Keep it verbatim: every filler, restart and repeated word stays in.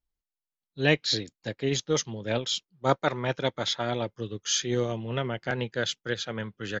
L'èxit d'aquells dos models va permetre passar a la producció amb una mecànica expressament projectada.